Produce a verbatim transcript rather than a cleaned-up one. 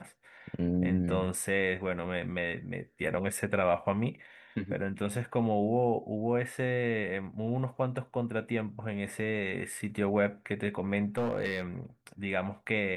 Mm, Entonces, bueno, me, me, me dieron ese trabajo a mí, pero entonces como hubo, hubo ese, em, hubo unos cuantos contratiempos en ese sitio web que te comento, em, digamos que